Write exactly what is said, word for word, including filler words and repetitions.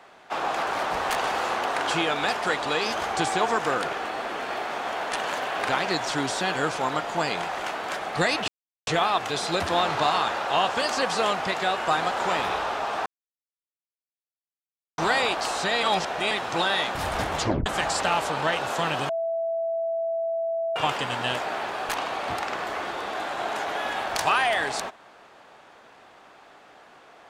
Geometrically to Silfverberg. Guided through center for McQuaid. Great job to slip on by. Offensive zone pickup by McQuaid. Great save, big blank. Terrific stop from right in front of the puck in the net. Fires.